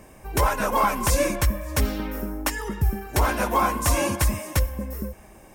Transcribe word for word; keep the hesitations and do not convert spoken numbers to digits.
One one G, one one G.